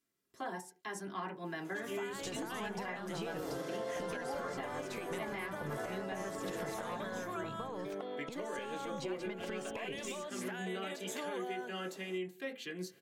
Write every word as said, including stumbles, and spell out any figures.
Plus, as an Audible member, you just contact you. Treatment and now new members to free. Both. Victoria has reported judgment-free space. one hundred ninety COVID nineteen infections